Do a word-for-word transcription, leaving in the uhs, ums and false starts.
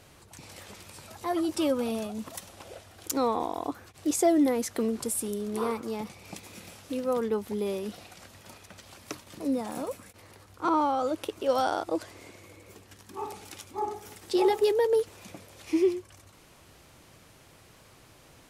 How you doing? Oh, you're so nice coming to see me, aren't you? You're all lovely. Hello. Oh, look at you all. Do you love your mummy?